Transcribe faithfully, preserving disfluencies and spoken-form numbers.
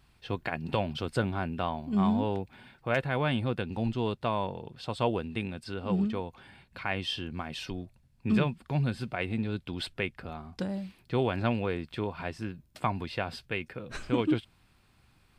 所感动、所震撼到。然后回来台湾以后，等工作到稍稍稳定了之后，嗯、我就开始买书。你知道，工程师白天就是读 Spake 啊，对，就晚上我也就还是放不下 Spake， 所以我就